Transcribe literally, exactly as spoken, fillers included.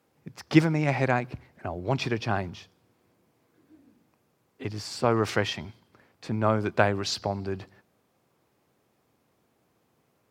It's given me a headache and I want you to change. It is so refreshing to know that they responded